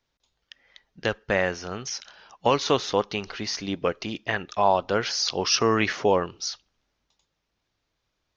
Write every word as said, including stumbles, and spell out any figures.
The peasants also sought increased liberty and other social reforms.